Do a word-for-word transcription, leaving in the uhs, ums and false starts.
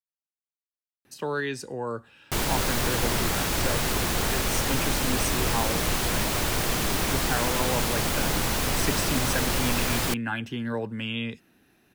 stories or often they're able to do that. So it's interesting to see how the parallel of like the sixteen, seventeen, eighteen, nineteen year old me